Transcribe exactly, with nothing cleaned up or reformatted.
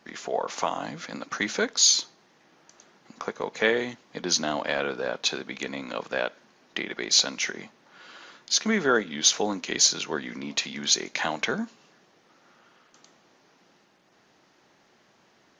three, four, five in the prefix. And click OK. It has now added that to the beginning of that database entry. This can be very useful in cases where you need to use a counter.